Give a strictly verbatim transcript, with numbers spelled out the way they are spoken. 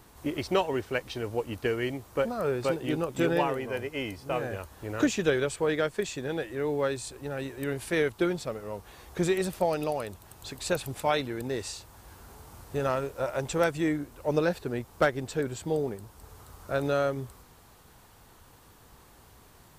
it's not a reflection of what you're doing, but, no, but you, you're not doing you worry that it is, don't yeah. you? you know? Of course you do, that's why you go fishing, isn't it? You're always, you know, you're in fear of doing something wrong. Because it is a fine line, success and failure in this. You know, uh, and to have you on the left of me bagging two this morning, and um,